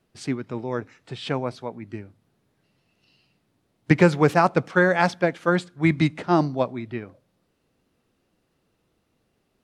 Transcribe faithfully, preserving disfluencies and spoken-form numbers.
see with the Lord to show us what we do. Because without the prayer aspect first, we become what we do.